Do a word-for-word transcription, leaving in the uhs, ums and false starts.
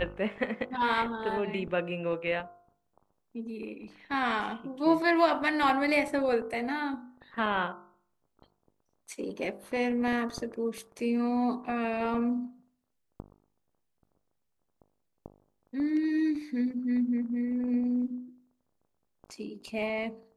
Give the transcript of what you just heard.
करते हैं। हाँ तो वो हाँ डीबगिंग हो गया। ये हाँ, ठीक वो है। फिर वो अपन नॉर्मली ऐसा बोलते हैं ना। हाँ। ठीक है, फिर मैं आपसे पूछती हूँ। अम, हम्म, हम्म, हम्म, हम्म, हम्म, ठीक है।